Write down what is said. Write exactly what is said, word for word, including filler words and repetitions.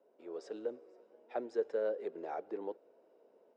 وسلم حمزة ابن عبد المطلب